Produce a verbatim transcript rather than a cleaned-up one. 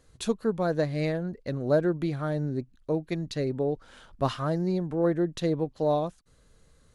took her by the hand and led her behind the oaken table, behind the embroidered tablecloth.